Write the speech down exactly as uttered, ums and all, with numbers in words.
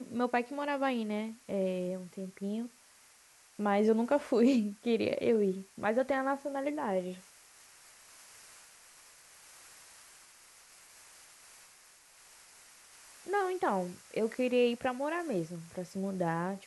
meu pai que morava aí, né? É, um tempinho. Mas eu nunca fui. Queria eu ir. Mas eu tenho a nacionalidade. Não, então, eu queria ir pra morar mesmo, pra se mudar,